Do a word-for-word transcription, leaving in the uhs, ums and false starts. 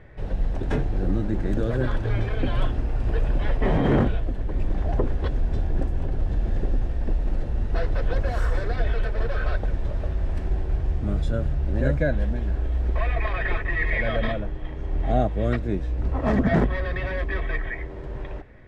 Nos dica aí, Dora. מה עכשיו? כן, כן, ימינה. למעלה למעלה. אה, פה אין כביש.